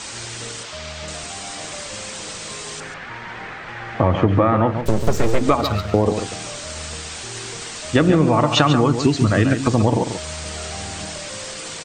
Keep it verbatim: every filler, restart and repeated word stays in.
اه شوف بقى نقطة تسعين بقى عشان الحوار ده. يا ابني ما بعرفش اعمل وايت صوص، ما انا قايل لك كذا مرة.